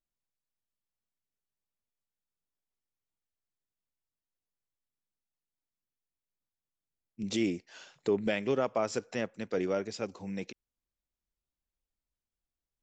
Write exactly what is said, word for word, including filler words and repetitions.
जी। तो बेंगलोर आप आ सकते हैं अपने परिवार के साथ घूमने के